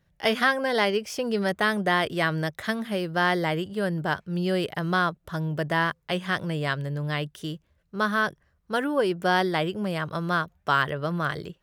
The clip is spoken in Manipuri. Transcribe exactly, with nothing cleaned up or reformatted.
ꯑꯩꯍꯥꯛꯅ ꯂꯥꯏꯔꯤꯛꯁꯤꯡꯒꯤ ꯃꯇꯥꯡꯗ ꯌꯥꯝꯅ ꯈꯪ ꯍꯩꯕ ꯂꯥꯏꯔꯤꯛ ꯌꯣꯟꯕ ꯃꯤꯑꯣꯏ ꯑꯃ ꯐꯪꯕꯗ ꯑꯩꯍꯥꯛꯅ ꯌꯥꯝꯅ ꯅꯨꯡꯉꯥꯏꯈꯤ ꯫ ꯃꯍꯥꯛ ꯃꯔꯨꯑꯣꯏꯕ ꯂꯥꯏꯔꯤꯛ ꯃꯌꯥꯝ ꯑꯃ ꯄꯥꯔꯕ ꯃꯥꯜꯂꯤ ꯫